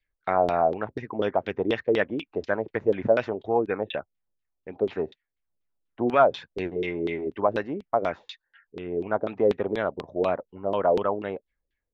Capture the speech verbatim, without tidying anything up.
a una especie como de cafeterías que hay aquí que están especializadas en juegos de mesa. Entonces, tú vas, eh, tú vas allí, pagas eh, una cantidad determinada por jugar una hora, hora, una,